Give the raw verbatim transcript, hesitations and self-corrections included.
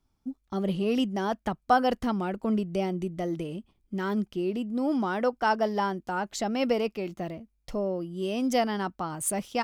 ಅವ್ರ್ ಹೇಳಿದ್ನ ತಪ್ಪಾಗರ್ಥ ಮಾಡ್ಕೊಂಡಿದ್ದೆ ಅಂದಿದ್ದಲ್ದೇ ನಾನ್ ಕೇಳಿದ್ನೂ ಮಾಡೋಕ್ಕಾಗಲ್ಲ ಅಂತ ಕ್ಷಮೆ ಬೇರೆ ಕೇಳ್ತಾರೆ, ಥೋ ಏನ್ ಜನನಪ್ಪ, ಅಸಹ್ಯ.